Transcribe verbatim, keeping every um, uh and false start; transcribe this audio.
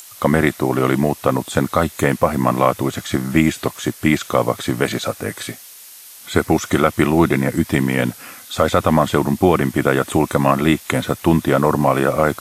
vaikka merituuli oli muuttanut sen kaikkein pahimmanlaatuiseksi viistoksi piiskaavaksi vesisateeksi. Se puski läpi luiden ja ytimien, sai sataman seudun puodinpitäjät sulkemaan liikkeensä tuntia normaalia aikaa